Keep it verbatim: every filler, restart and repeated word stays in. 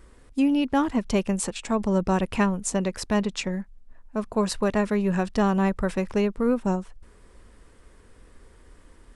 You need not have taken such trouble about accounts and expenditure. Of course, whatever you have done I perfectly approve of.